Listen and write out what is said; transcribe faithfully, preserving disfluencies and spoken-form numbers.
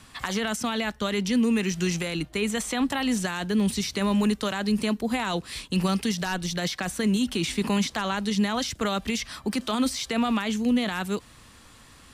A geração aleatória de números dos V L Ts é centralizada num sistema monitorado em tempo real, enquanto os dados das caça-níqueis ficam instalados nelas próprias, o que torna o sistema mais vulnerável